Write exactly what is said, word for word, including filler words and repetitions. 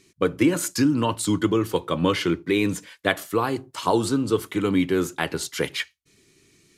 but they are still not suitable for commercial planes that fly thousands of kilometers at a stretch.